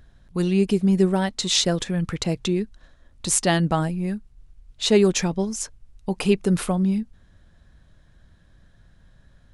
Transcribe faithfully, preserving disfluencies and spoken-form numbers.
Will you give me the right to shelter and protect you, to stand by you, share your troubles, or keep them from you?